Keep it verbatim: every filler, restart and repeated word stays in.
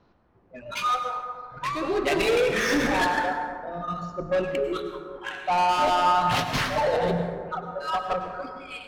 Jadi uh, sebagai kita